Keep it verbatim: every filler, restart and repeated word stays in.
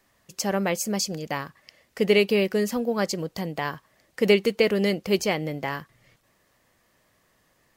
이처럼 말씀하십니다. 그들의 계획은 성공하지 못한다. 그들 뜻대로는 되지 않는다.